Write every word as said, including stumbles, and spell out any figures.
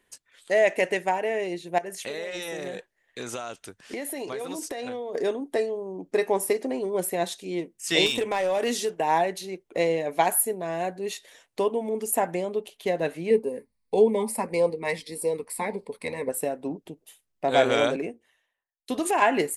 É, quer ter várias, várias experiências, né? É, exato. E assim, Mas eu eu não não sei. É. tenho, eu não tenho preconceito nenhum, assim, acho que entre Sim, maiores de idade, é, vacinados, todo mundo sabendo o que que é da vida, ou não sabendo, mas dizendo que sabe, porque, né, vai ser adulto, tá valendo aham. ali, tudo vale,